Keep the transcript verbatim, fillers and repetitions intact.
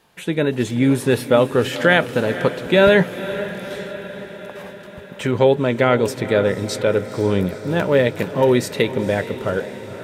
I'm actually going to just use this Velcro strap that I put together to hold my goggles together instead of gluing it. And that way I can always take them back apart